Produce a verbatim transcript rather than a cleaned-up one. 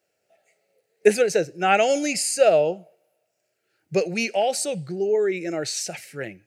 This is what it says. Not only so, but we also glory in our suffering.